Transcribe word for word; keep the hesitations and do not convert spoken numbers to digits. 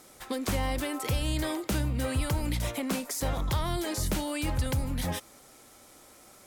Want jij bent één op een miljoen en ik zal alles voor je doen.